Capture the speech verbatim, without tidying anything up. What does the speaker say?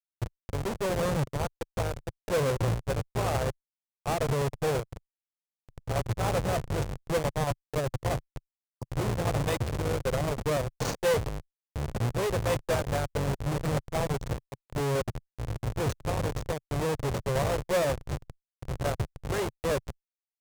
And we go in and knock the back pillars that apply out of those holes. Now, it's not enough just to fill them off with much. We want to make sure that our well is stable. And the way to make that happen is using a powder stone for this powder stone will go our well have great edge.